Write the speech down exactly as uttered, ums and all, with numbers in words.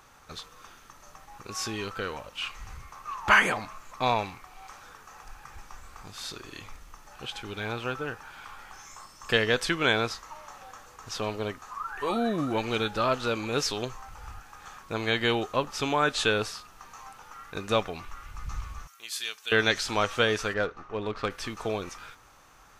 Let's see. Okay, watch. Bam. Um. Let's see. There's two bananas right there. Okay, I got two bananas. So I'm gonna. Ooh, I'm gonna dodge that missile. And I'm gonna go up to my chest and dump them. You see up there next to my face, I got what looks like two coins.